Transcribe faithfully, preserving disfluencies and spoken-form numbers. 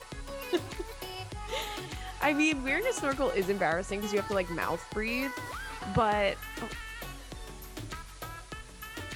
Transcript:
I mean, wearing a snorkel is embarrassing because you have to like mouth breathe, but oh.